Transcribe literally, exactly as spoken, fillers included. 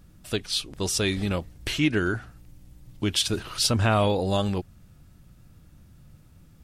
They'll say, you know, Peter, which somehow along the